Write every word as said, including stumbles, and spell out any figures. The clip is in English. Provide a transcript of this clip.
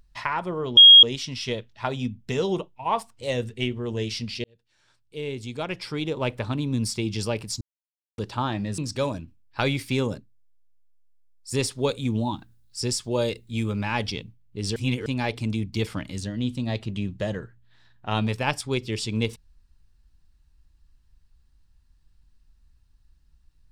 have a relationship, how you build off of a relationship is you got to treat it like the honeymoon stages, like it's the time. Is things going? How you feeling? Is this what you want? Is this what you imagine? Is there anything I can do different? Is there anything I could do better? Um, if that's with your significant